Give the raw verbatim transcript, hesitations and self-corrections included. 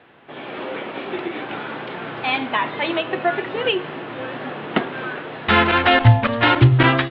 And that's how you make the perfect smoothie.